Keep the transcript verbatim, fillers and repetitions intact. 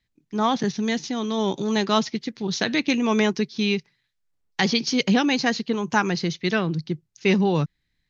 Nossa, isso me acionou um negócio que, tipo, sabe aquele momento que a gente realmente acha que não tá mais respirando, que ferrou?